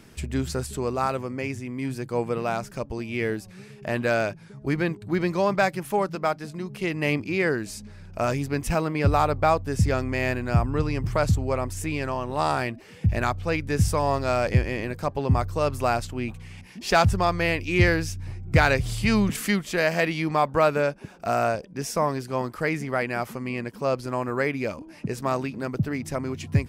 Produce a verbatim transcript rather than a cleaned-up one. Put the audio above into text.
introduced us to a lot of amazing music over the last couple of years, and uh, we've been we've been going back and forth about this new kid named Ears. Uh, he's been telling me a lot about this young man, and uh, I'm really impressed with what I'm seeing online. And I played this song uh, in, in a couple of my clubs last week. Shout out to my man Ears. Got a huge future ahead of you, my brother. Uh, this song is going crazy right now for me in the clubs and on the radio. It's my Elite number three. Tell me what you think.